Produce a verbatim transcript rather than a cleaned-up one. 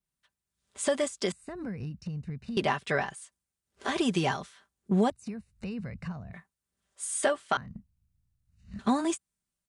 So this December eighteenth, repeat after us. Buddy the Elf, what's your favorite color? So fun. Only